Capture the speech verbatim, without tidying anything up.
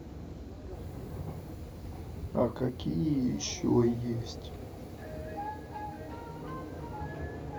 А какие еще есть?